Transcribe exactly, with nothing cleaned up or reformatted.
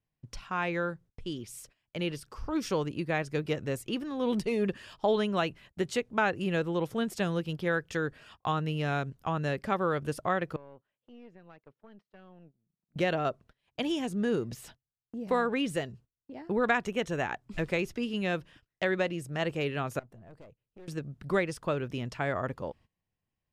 entire piece. And it is crucial that you guys go get this. Even the little dude holding like the chick by, you know, the little Flintstone looking character on the uh, on the cover of this article. He is in like a Flintstone get up, and he has moobs yeah. for a reason. Yeah, we're about to get to that. Okay, speaking of everybody's medicated on something. Okay, here's the greatest quote of the entire article.